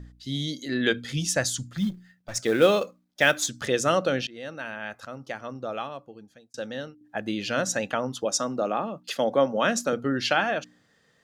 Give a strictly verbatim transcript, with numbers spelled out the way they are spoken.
Puis le prix s'assouplit. Parce que là, quand tu présentes un G N à trente à quarante dollars pour une fin de semaine à des gens, cinquante à soixante dollars, qui font comme moi, c'est un peu cher.